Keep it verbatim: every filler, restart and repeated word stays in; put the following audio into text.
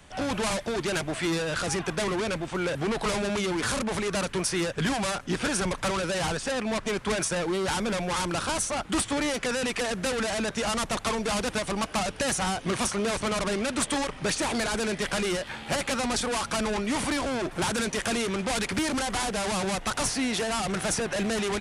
قود وعقود ينهبوا في خزينه الدوله وينهبوا في البنوك العموميه ويخربوا في الاداره التونسيه، اليوم يفرزهم القانون هذا على سائر المواطنين التوانسه ويعاملهم معامله خاصه. دستوريا كذلك الدوله التي اناط القانون بعودتها في المقطع التاسعه من الفصل مئة وثمانية وأربعين من الدستور باش تحمي العداله الانتقاليه، هكذا مشروع قانون يفرغ العداله الانتقاليه من بعد كبير من ابعادها وهو تقصي جرائم الفساد المالي